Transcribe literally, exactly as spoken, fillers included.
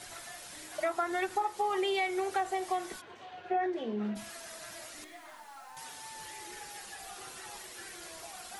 Pero cuando él fue a Puli, él nunca se encontró al niño.